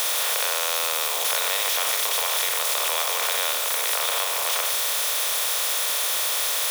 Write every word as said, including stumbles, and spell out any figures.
وخلاني مش عارفين كنتوا محطوطين مثلا، لو أول حاجة بيتعلمها من البشر.